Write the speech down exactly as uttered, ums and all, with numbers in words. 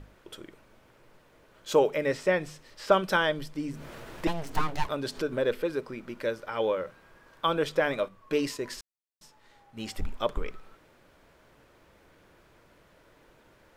to you. So in a sense, sometimes these things don't get understood metaphysically because our understanding of basics needs to be upgraded.